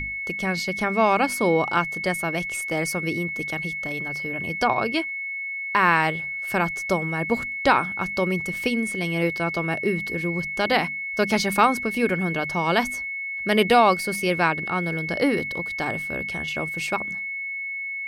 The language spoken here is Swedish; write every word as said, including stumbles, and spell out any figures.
det kanske kan vara så att dessa växter som vi inte kan hitta i naturen idag är för att de är borta, att de inte finns längre utan att de är utrotade. De kanske fanns på fjortonhundratalet, men idag så ser världen annorlunda ut och därför kanske de försvann.